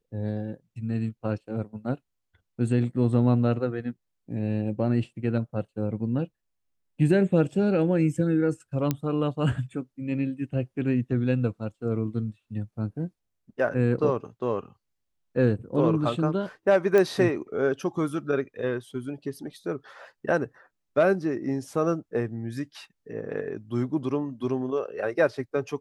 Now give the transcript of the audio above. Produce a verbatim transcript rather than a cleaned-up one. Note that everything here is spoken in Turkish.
Ee, dinlediğim parçalar bunlar. Özellikle o zamanlarda benim e, bana eşlik eden parçalar bunlar. Güzel parçalar ama insanı biraz karamsarlığa falan çok dinlenildiği takdirde itebilen de parçalar olduğunu düşünüyorum kanka. Ya Ee, o, doğru, doğru. evet, Doğru onun kankam. dışında Ya bir de hı, şey e, çok özür dilerim e, sözünü kesmek istiyorum. Yani bence insanın e, müzik e, duygu durum durumunu yani gerçekten çok